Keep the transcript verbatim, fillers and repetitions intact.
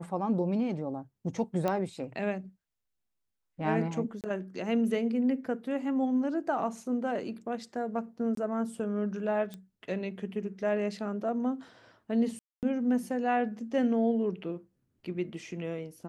falan domine ediyorlar. Bu çok güzel bir şey. Evet. Evet Yani çok güzel. Hem zenginlik katıyor hem onları da aslında ilk başta baktığın zaman sömürdüler, hani kötülükler yaşandı ama hani sömürmeselerdi de ne olurdu gibi düşünüyor insan.